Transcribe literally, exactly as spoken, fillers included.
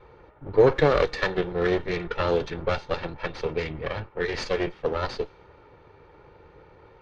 Gorka attended Moravian College in Bethlehem, Pennsylvania, where he studied philosophy.